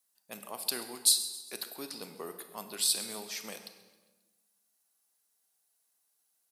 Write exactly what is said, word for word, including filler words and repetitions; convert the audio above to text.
and afterwards at Quedlinburg under Samuel Schmidt.